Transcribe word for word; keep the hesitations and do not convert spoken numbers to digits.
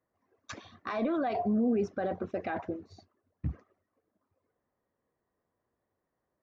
I do like movies, but I prefer cartoons.